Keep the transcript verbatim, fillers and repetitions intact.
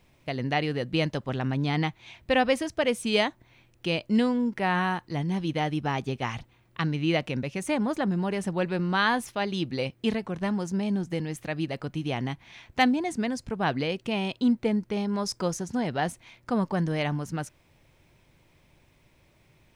calendario de Adviento por la mañana, pero a veces parecía que nunca la Navidad iba a llegar. A medida que envejecemos, la memoria se vuelve más falible y recordamos menos de nuestra vida cotidiana. También es menos probable que intentemos cosas nuevas, como cuando éramos más